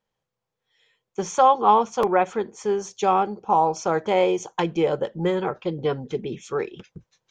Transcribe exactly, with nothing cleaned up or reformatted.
The song also references Jean-Paul Sartre's idea that men are condemned to be free.